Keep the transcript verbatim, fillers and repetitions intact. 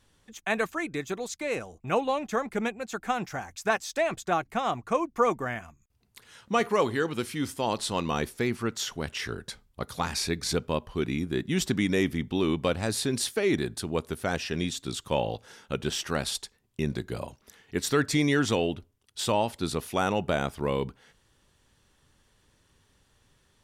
and a free digital scale. No long-term commitments or contracts. That's Stamps dot com, code program. Mike Rowe here with a few thoughts on my favorite sweatshirt. A classic zip-up hoodie that used to be navy blue but has since faded to what the fashionistas call a distressed indigo. It's thirteen years old, soft as a flannel bathrobe,